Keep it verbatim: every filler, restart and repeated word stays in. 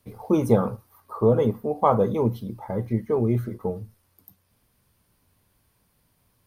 会将壳内孵化的幼体排至周围水中。